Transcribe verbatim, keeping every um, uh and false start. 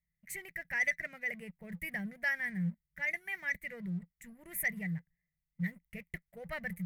ಶೈಕ್ಷಣಿಕ ಕಾರ್ಯಕ್ರಮಗಳಿಗೆ ಕೊಡ್ತಿದ್ದ ಅನುದಾನನ ಕಡಿಮೆ ಮಾಡ್ತಿರೋದು ಚೂರು ಸರಿಯಲ್ಲ. ನಂಗ್ ಕೆಟ್ಟ ಕೋಪ ಬರ್ತಿದೆ.